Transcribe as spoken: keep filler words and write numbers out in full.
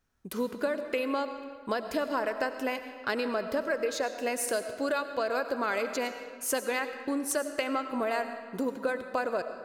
धूपगड तेमक मध्य भारतांतलें आनी मध्य प्रदेशांतलें सतपुरा पर्वतमाळेचें सगळ्यांत ऊंच तेमक म्हळ्यार धूपगड पर्वत.